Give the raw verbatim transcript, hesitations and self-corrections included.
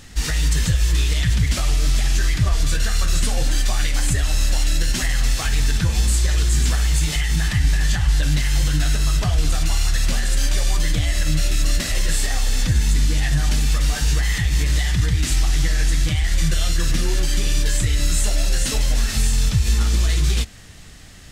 Rain to defeat every foe, capturing foes, a drop of the soul. Finding myself on the ground, fighting the gold. Skeletons rising at night, I chop them now. They're nothing but bones. I'm on a quest. You're the enemy. Prepare yourself to get home from a dragon that breathes fires again. In the Gerudo King, this is the soul that storms. I'm playing.